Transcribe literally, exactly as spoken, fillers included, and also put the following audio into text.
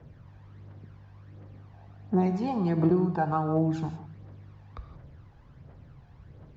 найди мне блюдо на ужин.